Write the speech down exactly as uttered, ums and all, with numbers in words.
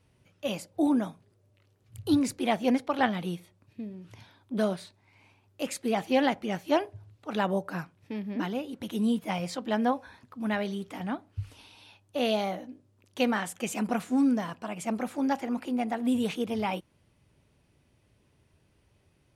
es, uno, inspiraciones por la nariz. Mm. Dos, expiración, la expiración por la boca, uh-huh. ¿vale? Y pequeñita, ¿eh? Soplando como una velita, ¿no? Eh, ¿Qué más? Que sean profundas. Para que sean profundas tenemos que intentar dirigir el aire.